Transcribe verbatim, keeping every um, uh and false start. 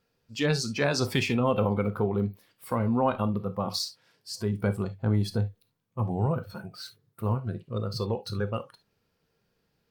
Jazz, jazz aficionado, I'm going to call him. Throw him right under the bus. Steve Beverley. How are you, Steve? I'm all right, thanks. Blimey. Well, that's a lot to live up to.